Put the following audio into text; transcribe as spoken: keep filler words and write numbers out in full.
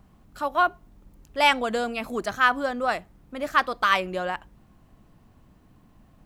เขาก็แรงกว่าเดิมไงขู่จะฆ่าเพื่อนด้วยไม่ได้ฆ่าตัวตายอย่างเดียวแล้ว